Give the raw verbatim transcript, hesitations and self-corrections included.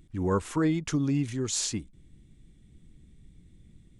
You are free to leave your seat.